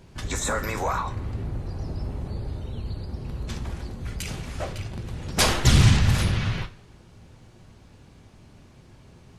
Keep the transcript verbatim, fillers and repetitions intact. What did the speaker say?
You've served me well.